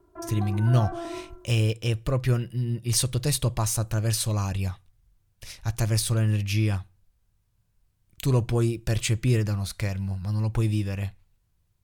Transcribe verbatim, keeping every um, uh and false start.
streaming, no, è, è proprio mh, il sottotesto passa attraverso l'aria, attraverso l'energia. Tu lo puoi percepire da uno schermo, ma non lo puoi vivere.